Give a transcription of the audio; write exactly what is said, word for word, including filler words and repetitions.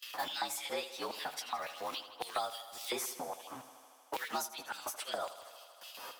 A nice headache you'll have tomorrow morning, or rather this morning, or it must be past twelve.